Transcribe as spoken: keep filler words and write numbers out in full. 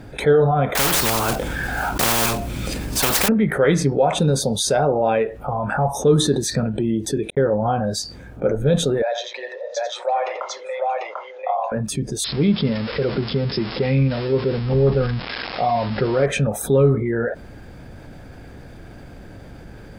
Carolina coastline. Um, so it's going to be crazy watching this on satellite, um, how close it is going to be to the Carolinas. But eventually, as you get into Friday, into Friday evening, into this weekend, it'll begin to gain a little bit of northern um, directional flow here.